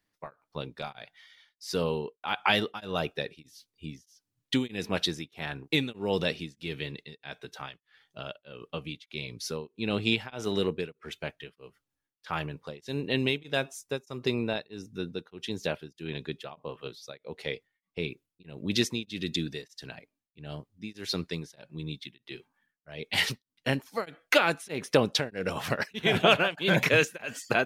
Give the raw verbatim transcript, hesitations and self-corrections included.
spark plug guy. So I, I, I like that he's he's doing as much as he can in the role that he's given at the time uh, of, of each game. So, you know, he has a little bit of perspective of time and place. And and maybe that's that's something that is the, the coaching staff is doing a good job of. It's like, okay, hey, you know, we just need you to do this tonight. You know, these are some things that we need you to do, right? And and for God's sakes, don't turn it over. You know what I mean? Because that's that's